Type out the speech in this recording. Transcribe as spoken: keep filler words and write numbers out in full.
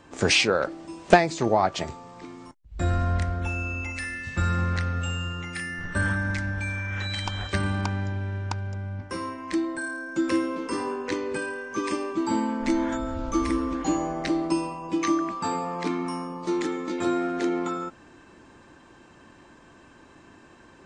for sure. Thanks for watching.